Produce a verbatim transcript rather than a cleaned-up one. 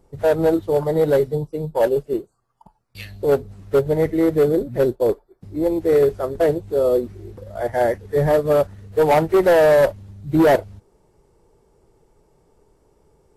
internal so many licensing policies. Yeah. So definitely they will help out. Even they sometimes uh, I had they have uh, they wanted a D R.